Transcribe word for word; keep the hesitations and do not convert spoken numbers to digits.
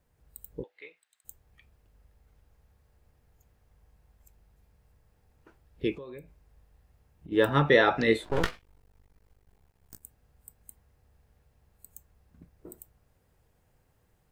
Okay ठीक हो गया। यहाँ पे आपने इसको